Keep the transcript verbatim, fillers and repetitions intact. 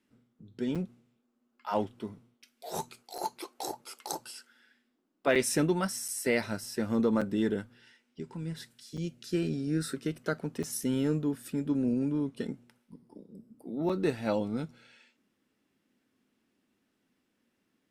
bem alto, parecendo uma serra serrando a madeira. E eu começo, que que é isso? O que é que tá acontecendo? O fim do mundo? Que... What the hell, né?